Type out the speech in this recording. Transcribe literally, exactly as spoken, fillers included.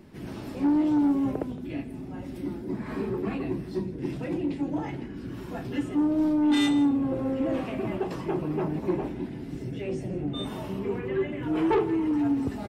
Waiting for what? What? Listen. Jason, you are nine hours.